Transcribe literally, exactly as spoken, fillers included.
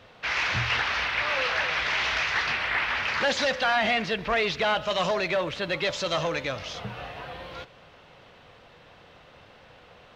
Let's lift our hands and praise God for the Holy Ghost and the gifts of the Holy Ghost.